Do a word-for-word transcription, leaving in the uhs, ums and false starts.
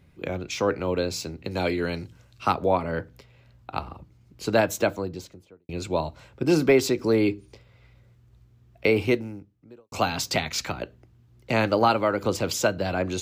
on short notice, and, and now you're in hot water. Um, so that's definitely disconcerting as well. But this is basically a hidden middle-class tax cut. And a lot of articles have said that. I'm just